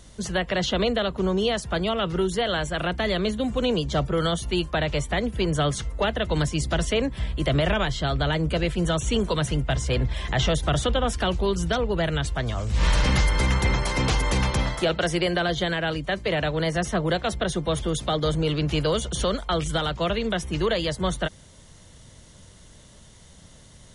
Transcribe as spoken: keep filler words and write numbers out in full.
De creixement de l'economia espanyola, Brussel·les retalla més d'un punt i mig el pronòstic per aquest any fins als quatre coma sis per cent i també rebaixa el de l'any que ve fins al cinc coma cinc per cent. Això és per sota dels càlculs del govern espanyol. I el president de la Generalitat, Pere Aragonès, assegura que els pressupostos pel dos mil vint-i-dos són els de l'acord d'investidura i es mostra